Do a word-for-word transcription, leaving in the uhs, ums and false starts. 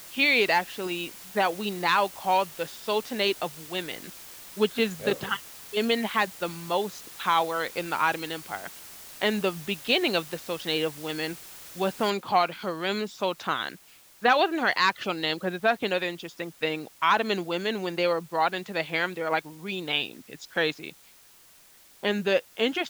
period actually that we now call the Sultanate of Women, which is the time women had the most power in the Ottoman Empire. And the beginning of the Sultanate of Women was someone called Hürrem Sultan. That wasn't her actual name, because it's actually another interesting thing. Ottoman women, when they were brought into the harem, they were like renamed. It's crazy. And the interesting